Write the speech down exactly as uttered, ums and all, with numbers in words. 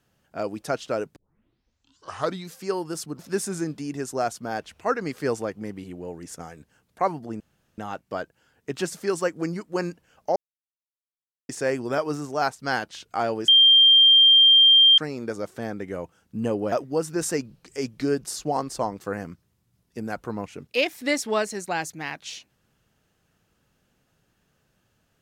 Uh, we touched on it. How do you feel this would? This is indeed his last match. Part of me feels like maybe he will resign. Probably not, but it just feels like when you when all they say, well, that was his last match. I always trained as a fan to go, no way. Was this a a good swan song for him in that promotion? If this was his last match,